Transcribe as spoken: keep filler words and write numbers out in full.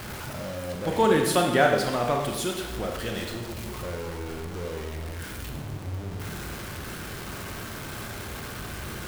Euh, ben, Pourquoi on a eu du fun, Gab? Est-ce qu'on en parle tout de suite ou après l'intro? Euh, ben...